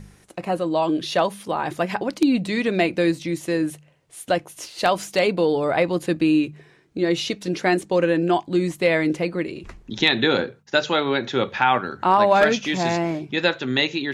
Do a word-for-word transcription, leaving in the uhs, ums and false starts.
like has a long shelf life. Like, how, what do you do to make those juices like shelf stable or able to be, you know, shipped and transported and not lose their integrity? You can't do it. That's why we went to a powder. Oh, like fresh okay. juices, you have to make it yourself.